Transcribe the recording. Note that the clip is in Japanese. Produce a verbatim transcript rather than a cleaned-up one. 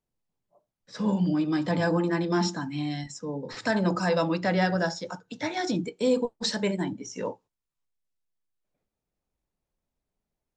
そう、もう今イタリア語になりましたね。そう。二人の会話もイタリア語だし、あとイタリア人って英語喋れないんですよ。